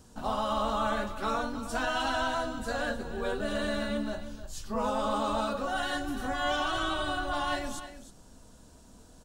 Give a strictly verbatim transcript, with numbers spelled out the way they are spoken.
Art contented, willing, struggling for our lives.